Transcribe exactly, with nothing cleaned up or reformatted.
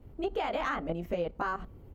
นี่แกได้อ่านแมนิเฟสป่ะ